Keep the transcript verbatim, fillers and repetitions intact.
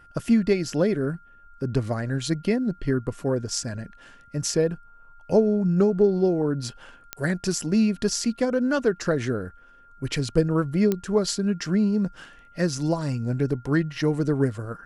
A few days later, the diviners again appeared before the Senate and said, "O noble lords, grant us leave to seek out another treasure, which has been revealed to us in a dream as lying under the bridge over the river."